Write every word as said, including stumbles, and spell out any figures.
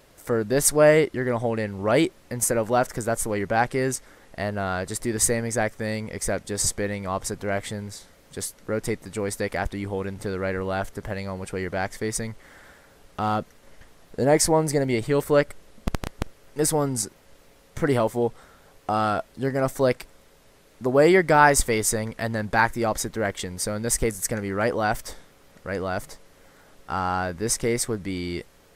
For this way, you're going to hold in right instead of left because that's the way your back is. And uh, just do the same exact thing except just spinning opposite directions. Just rotate the joystick after you hold into the right or left depending on which way your back's facing. Uh, the next one's going to be a heel flick. This one's pretty helpful. Uh, you're going to flick the way your guy's facing and then back the opposite direction. So in this case, it's going to be right, left, right, left. Uh, this case would be